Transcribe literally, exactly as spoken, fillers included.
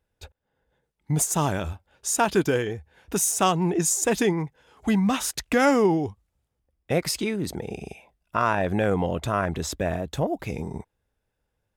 Messiah, Saturday, the sun is setting. We must go. Excuse me, I've no more time to spare talking.